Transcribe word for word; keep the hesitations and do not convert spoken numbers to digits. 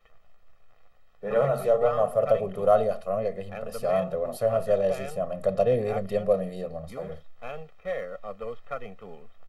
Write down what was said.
Pero But es una we ciudad con una can't oferta try cultural y to gastronómica que es have the impresionante. man Buenos Aires es una ciudad que understand, decisión. Me encantaría vivir un tiempo de mi vida en access, Buenos use, Aires. and care of those cutting tools.